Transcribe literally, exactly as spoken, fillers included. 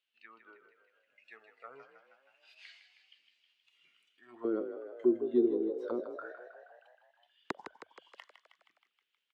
vidéo de vidéomontage. Voilà, j'ai oublié de remettre ça.